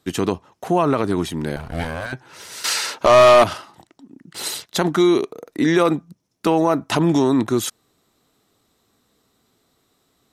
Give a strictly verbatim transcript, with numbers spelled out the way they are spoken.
저도 코알라가 되고 싶네요. 예. 아, 참 그 일 년 동안 담근 그